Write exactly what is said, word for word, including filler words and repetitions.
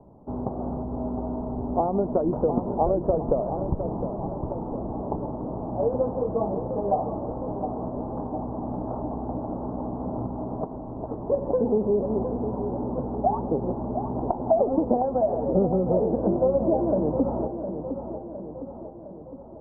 I'm gonna try. You film. I'm gonna try to shot. I'm gonna try to shot. I think that's it. Go straight up. Camera at it. Camera at it.